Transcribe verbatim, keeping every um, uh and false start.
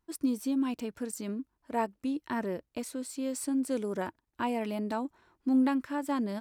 स्निजि मायथाइफोरसिम, राग्बी आरो एस'सिएशन जोलुरआ आयारलेन्डआव मुंदांखा जानो